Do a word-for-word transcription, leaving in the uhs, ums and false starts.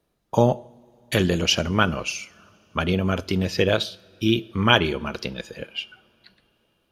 O el de los hermanos Marino Martínez Heras y Mario Martínez Heras.